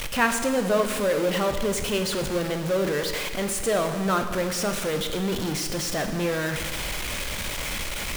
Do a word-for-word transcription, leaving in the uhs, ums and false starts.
Casting a vote for it would help his case with women voters and still not bring suffrage in the East a step nearer.